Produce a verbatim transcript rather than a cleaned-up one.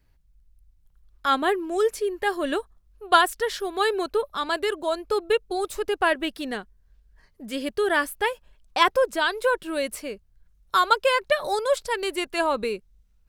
আমার মূল চিন্তা হল বাসটা সময়মতো আমাদের গন্তব্যে পৌঁছতে পারবে কিনা। যেহেতু রাস্তায় এত যানজট রয়েছে, আমাকে একটা অনুষ্ঠানে যেতে হবে।